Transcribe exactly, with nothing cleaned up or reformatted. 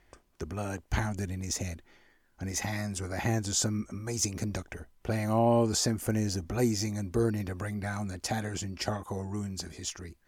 The blood pounded in his head, and his hands were the hands of some amazing conductor, playing all the symphonies of blazing and burning to bring down the tatters and charcoal ruins of history.